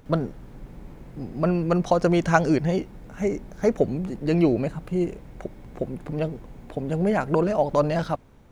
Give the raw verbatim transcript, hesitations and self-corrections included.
มันมันมันพอจะมีทางอื่นให้ให้ให้ผมยังอยู่ไหมครับพี่ผมผมผมยังผมยังไม่อยากโดนไล่ออกตอนนี้ครับ